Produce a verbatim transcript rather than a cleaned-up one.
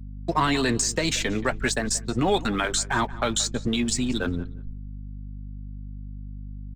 Island Station represents the northernmost outpost of New Zealand.